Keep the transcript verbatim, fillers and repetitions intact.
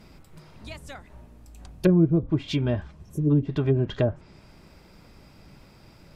Czemu już odpuścimy? Zbudujcie tu wieżyczkę.